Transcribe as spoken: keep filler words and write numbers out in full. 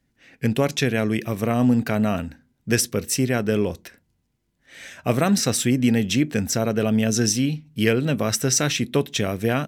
Întoarcerea lui Avram în Canaan, despărțirea de Lot. Avram s-a suit din Egipt în țara de la miază zi, el, nevastă sa și tot ce avea,